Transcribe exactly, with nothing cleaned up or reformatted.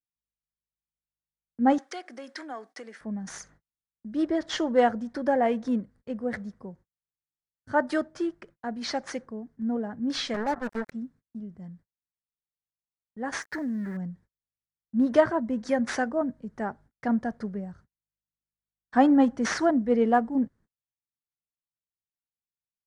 Maitek deitu nau telefonaz. Bi bertso behar ditudala egin eguerdiko. Radiotik abisatzeko nola Michel Laboberri hilden. Lastu ninduen. Nigara begian zagon eta kantatu behar. Hain maite zuen bere lagun